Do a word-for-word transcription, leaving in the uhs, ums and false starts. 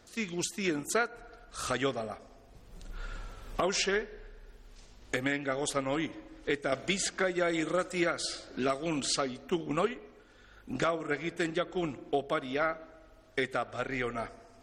Guzti guztientzat jaio dala. Hauxe, hemen gagozan hoi, eta Bizkaia irratiaz lagun zaitugun hoi, gaur egiten jakun oparia eta barri ona.